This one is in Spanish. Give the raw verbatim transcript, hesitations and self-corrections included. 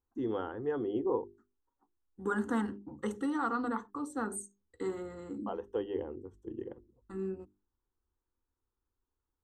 Y más, es mi amigo. Bueno, está bien. Estoy agarrando las cosas. eh, Vale, estoy llegando, estoy llegando. en-